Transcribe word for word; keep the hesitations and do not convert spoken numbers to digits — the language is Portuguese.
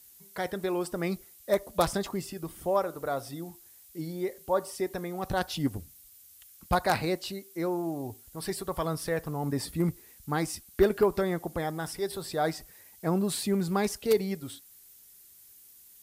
Caetano Veloso também é bastante conhecido fora do Brasil e pode ser também um atrativo. Pacarrete, eu não sei se eu estou falando certo o nome desse filme, mas pelo que eu tenho acompanhado nas redes sociais, é um dos filmes mais queridos